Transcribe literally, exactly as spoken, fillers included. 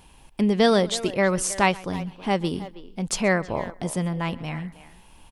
In the village, the air was stifling, heavy, and terrible as in a nightmare.